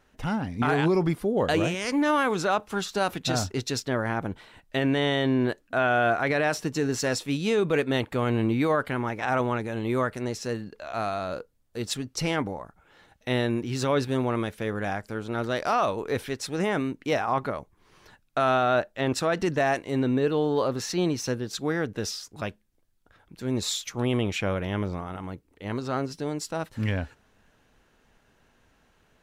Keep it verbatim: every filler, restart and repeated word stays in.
time. You were I, a little before, right? Uh, yeah, no, I was up for stuff. It just uh. it just never happened. And then uh, I got asked to do this S V U, but it meant going to New York. And I'm like, I don't want to go to New York. And they said, uh, it's with Tambor. And he's always been one of my favorite actors. And I was like, oh, if it's with him, yeah, I'll go. Uh, and so I did that. In the middle of a scene, he said, it's weird, this, like, I'm doing this streaming show at Amazon. I'm like, Amazon's doing stuff? Yeah.